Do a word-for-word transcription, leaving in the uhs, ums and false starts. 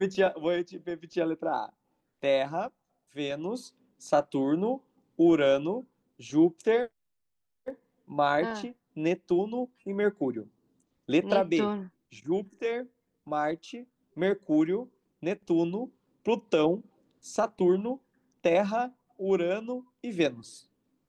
repetir, vou repetir a letra A. Terra, Vênus, Saturno, Urano, Júpiter, Marte, ah. Netuno e Mercúrio. Letra Netuno. B. Júpiter, Marte, Mercúrio, Netuno, Plutão, Saturno, Terra, Urano e Vênus.